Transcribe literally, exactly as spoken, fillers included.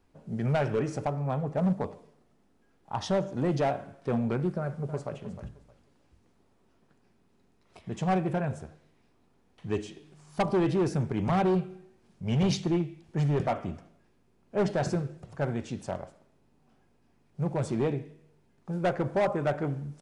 mi-aș dori să fac mai multe, dar nu pot. Așa legea te-a îngrădit că nu poți face nimic. Deci o mare diferență. Deci factorii de decizie sunt primarii, miniștrii, președinții de partid. Ăștia sunt care decid țara asta. Nu consideri? Dacă poate, dacă